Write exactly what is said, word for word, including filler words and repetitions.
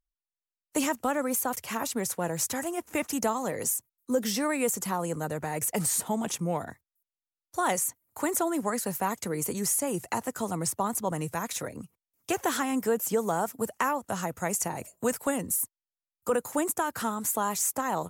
They have buttery soft cashmere sweaters starting at fifty dollars, luxurious Italian leather bags, and so much more. Plus, Quince only works with factories that use safe, ethical, and responsible manufacturing. Get the high-end goods you'll love without the high price tag with Quince. Go to quince.com slash style